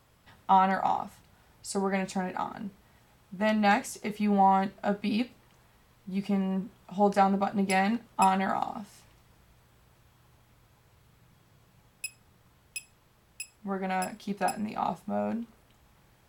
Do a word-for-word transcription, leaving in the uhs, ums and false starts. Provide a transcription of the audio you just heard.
on or off. So we're going to turn it on. Then next, if you want a beep, you can hold down the button again, on or off. We're going to keep that in the off mode.